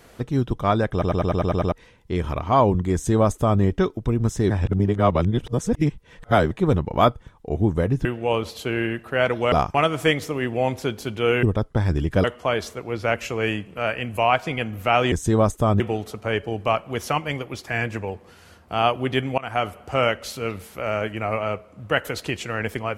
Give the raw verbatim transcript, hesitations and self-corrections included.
යුතු කාලයක් ඒ හරහා උන්ගේ සේවාස්ථානයට උපරිම සේවා හැරමිලගා බලන්න දසෙහි කායවික වන බවත් ඔහු වැඩි was to create a work one of the things that we wanted to do workplace that was actually uh, inviting and valuable to people but with something that was tangible uh, we didn't want to have perks of uh, you know a breakfast kitchen or anything like that